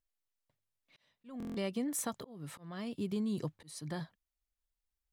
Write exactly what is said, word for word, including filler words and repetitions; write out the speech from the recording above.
Lungelegen satt overfor meg i de nyoppussede